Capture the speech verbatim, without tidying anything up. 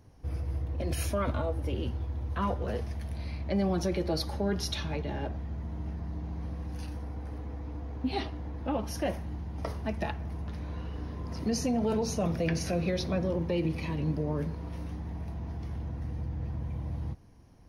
in front of the outlet. And then once I get those cords tied up, yeah, that looks good, like that. It's missing a little something, so here's my little baby cutting board.